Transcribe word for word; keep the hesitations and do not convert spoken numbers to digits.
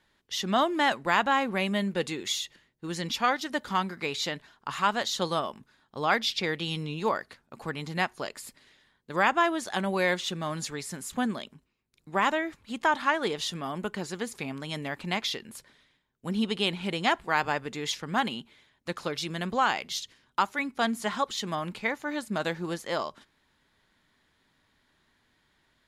Shimon met Rabbi Raymond Badush, who was in charge of the congregation Ahavat Shalom, a large charity in New York, according to Netflix. The rabbi was unaware of Shimon's recent swindling. Rather, he thought highly of Shimon because of his family and their connections. When he began hitting up Rabbi Badush for money, the clergyman obliged, offering funds to help Shimon care for his mother who was ill.